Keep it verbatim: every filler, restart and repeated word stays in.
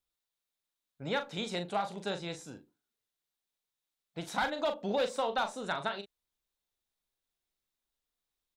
你要提前抓出这些事，你才能够不会受到市场上